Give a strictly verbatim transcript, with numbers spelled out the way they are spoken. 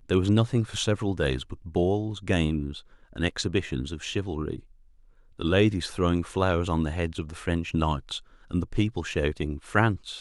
There was nothing for several days but balls, games, and exhibitions of chivalry. The ladies throwing flowers on the heads of the French knights, and the people shouting, "France,